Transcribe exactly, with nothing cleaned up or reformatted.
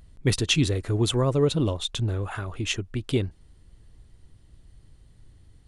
Mister Cheesacre was rather at a loss to know how he should begin.